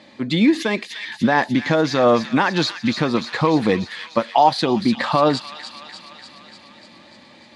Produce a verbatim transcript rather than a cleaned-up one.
Do you think that because of, not just because of COVID, but also because